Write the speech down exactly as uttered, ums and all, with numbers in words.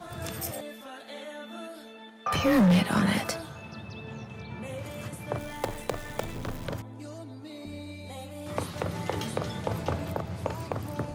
Pyramid on it.